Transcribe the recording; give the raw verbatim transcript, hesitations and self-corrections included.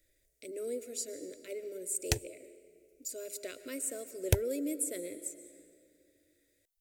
And knowing for certain I didn't want to stay there. So I've stopped myself literally mid-sentence